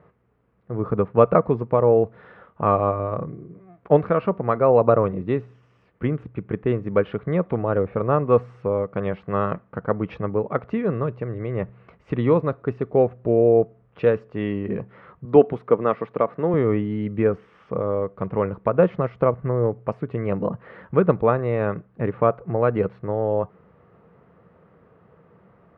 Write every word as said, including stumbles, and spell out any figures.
выходов в атаку запорол. Он хорошо помогал обороне. Здесь, в принципе, претензий больших нету. Марио Фернандес, конечно, как обычно, был активен, но, тем не менее, серьезных косяков по части допуска в нашу штрафную и без э, контрольных подач в нашу штрафную, по сути, не было. В этом плане Рифат молодец, но